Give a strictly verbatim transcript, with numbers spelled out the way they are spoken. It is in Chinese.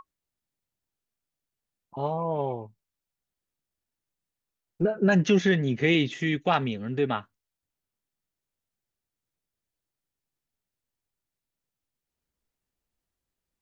哦，那那就是你可以去挂名，对吗？